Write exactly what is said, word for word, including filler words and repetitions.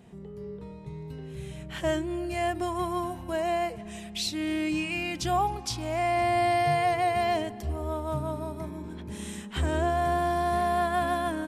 恨也不会是一种解脱。